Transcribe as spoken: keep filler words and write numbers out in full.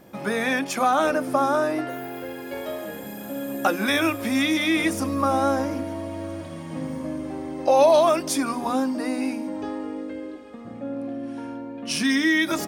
Been trying to find a little peace of mind, oh, until one day Jesus